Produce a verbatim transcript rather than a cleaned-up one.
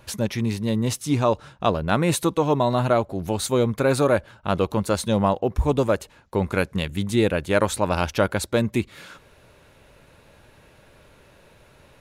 Trestné činy z nej nestíhal, ale namiesto toho mal nahrávku vo svojom trezore a dokonca s ňou mal obchodovať, konkrétne vydierať Jaroslava Haščáka z Penty.